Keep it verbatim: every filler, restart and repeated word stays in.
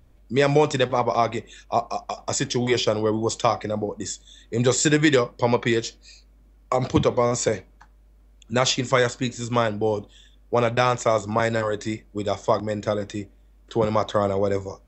Me and Monty never have a, a, a, a situation where we was talking about this. Him just see the video on my page and put up and say, Nasheed Fire speaks his mind about one of dancers minority with a fag mentality to one matter or whatever.